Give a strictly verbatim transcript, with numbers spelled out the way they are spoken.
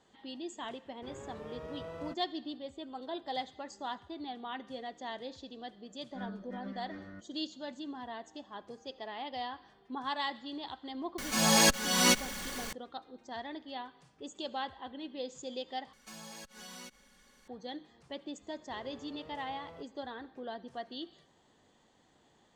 पीली साड़ी पहने सम्मिलित हुई। पूजा विधि में से मंगल कलश पर स्वास्थ्य निर्माण देनाचार्य श्रीमद विजय धर्म धुरंधर श्री ईश्वर जी महाराज के हाथों से कराया गया। महाराज जी ने अपने मुख भक्ति मंत्रों का उच्चारण किया। इसके बाद अग्निवेश से लेकर पूजन प्रतिष्ठाचार्य जी ने कराया। इस दौरान कुलाधिपति